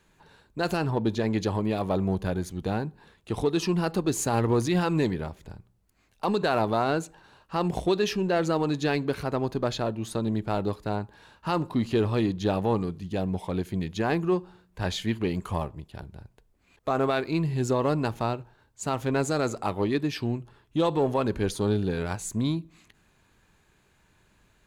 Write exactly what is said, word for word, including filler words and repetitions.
نه تنها به جنگ جهانی اول معترض بودن که خودشون حتی به سربازی هم نمی رفتن، اما در عوض هم خودشون در زمان جنگ به خدمات بشردوستانه می پرداختن، هم کویکرهای جوان و دیگر مخالفین جنگ رو تشویق به این کار می کردند. بنابراین هزاران نفر صرف نظر از عقایدشون یا به عنوان پرسنل رسمی